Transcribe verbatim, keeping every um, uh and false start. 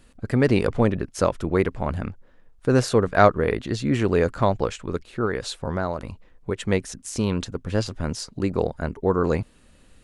A committee appointed itself to wait upon him, for this sort of outrage is usually accomplished with a curious formality, which makes it seem to the participants legal and orderly.